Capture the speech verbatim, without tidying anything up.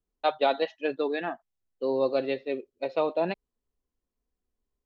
आप ज़्यादा स्ट्रेस दोगे ना, तो अगर जैसे ऐसा होता है ना